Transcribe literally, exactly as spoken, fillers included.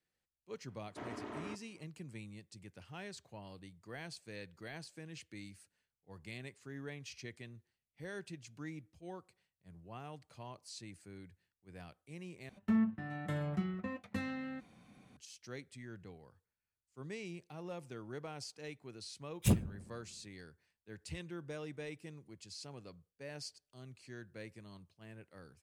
ButcherBox makes it easy and convenient to get the highest quality grass-fed, grass-finished beef, organic free-range chicken, heritage breed pork, and wild-caught seafood without any straight to your door. For me, I love their ribeye steak with a smoke and reverse sear, their tender belly bacon, which is some of the best uncured bacon on planet Earth.